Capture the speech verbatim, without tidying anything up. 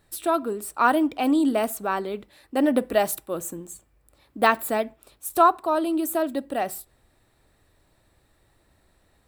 struggles aren't any less valid than a depressed person's. That said, stop calling yourself depressed.